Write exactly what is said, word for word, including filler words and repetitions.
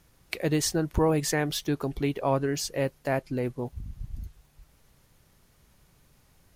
Additional pro exams to complete others at that level.